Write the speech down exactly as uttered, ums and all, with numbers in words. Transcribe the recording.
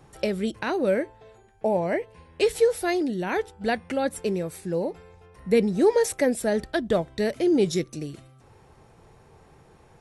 every hour, or if you find large blood clots in your flow, then you must consult a doctor immediately.